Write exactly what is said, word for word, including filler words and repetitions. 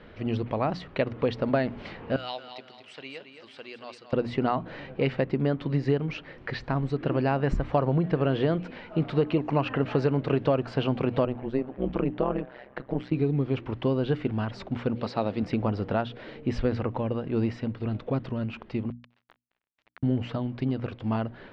vinhos do Palácio, quer depois também uh, algum tipo de doçaria, doçaria nossa tradicional, é efetivamente o dizermos que estamos a trabalhar dessa forma muito abrangente em tudo aquilo que nós queremos fazer num território que seja um território inclusivo, um território que consiga de uma vez por todas afirmar-se, como foi no passado há vinte e cinco anos atrás, e se bem se recorda, eu disse sempre durante quatro anos que tive Monção tinha de retomar